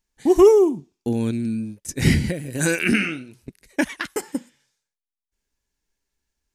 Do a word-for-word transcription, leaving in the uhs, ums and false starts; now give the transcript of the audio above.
Wuhu! Und